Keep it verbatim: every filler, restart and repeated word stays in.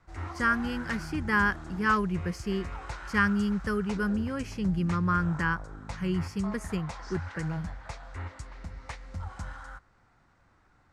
ꯆꯥꯡꯌꯦꯡ ꯑꯁꯤꯗ ꯌꯥꯎꯔꯤꯕꯁꯤ ꯆꯥꯡꯌꯦꯡ ꯇꯧꯔꯤꯕ ꯃꯤꯑꯣꯏꯁꯤꯡꯒꯤ ꯃꯃꯥꯡꯗ ꯍꯩꯁꯤꯡꯕꯁꯤꯡ ꯎꯠꯄꯅꯤ꯫